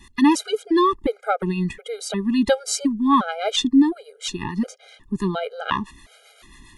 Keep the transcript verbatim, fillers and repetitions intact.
And as we've not been properly introduced, I really don't see why I should know you, she added, with a light laugh.